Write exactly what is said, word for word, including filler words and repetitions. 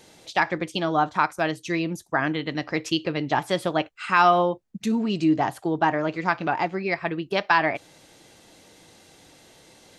Doctor Bettina Love talks about his dreams grounded in the critique of injustice. So like, how do we do that school better? Like you're talking about every year, how do we get better?